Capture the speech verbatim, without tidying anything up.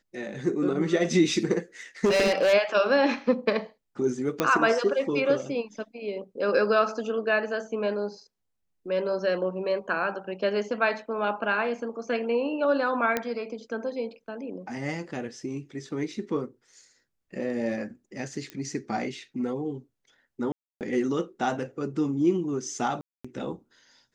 É, o nome já Uhum. diz, né? É, é, tá vendo? Inclusive, eu Ah, passei um mas eu prefiro sufoco lá. assim, sabia? Eu, eu gosto de lugares assim menos menos é movimentado, porque às vezes você vai tipo numa praia, você não consegue nem olhar o mar direito de tanta gente que tá ali, né? É, cara, sim. Principalmente, pô, é, essas principais não, não é lotada. Pô, domingo, sábado, então.